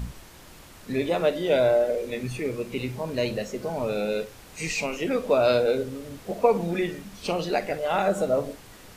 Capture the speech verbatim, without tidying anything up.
Le gars m'a dit, euh, mais monsieur, votre téléphone, là, il a sept ans, euh, juste changez-le, quoi. Euh, pourquoi vous voulez changer la caméra? Ça va vous